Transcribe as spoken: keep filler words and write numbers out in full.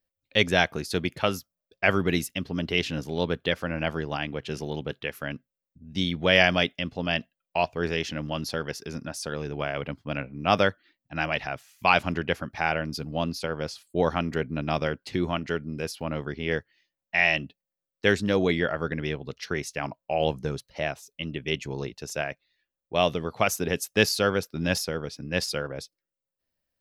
Exactly. So because everybody's implementation is a little bit different and every language is a little bit different, the way I might implement authorization in one service isn't necessarily the way I would implement it in another. And I might have five hundred different patterns in one service, four hundred in another, two hundred in this one over here. And there's no way you're ever going to be able to trace down all of those paths individually to say, well, the request that hits this service, then this service, and this service,